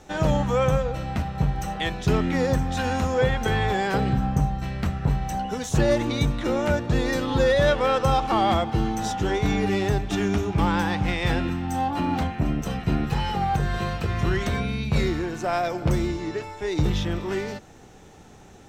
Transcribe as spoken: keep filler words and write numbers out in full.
Over and took it to a man who said he could deliver the harp straight into my hand. Three years I waited patiently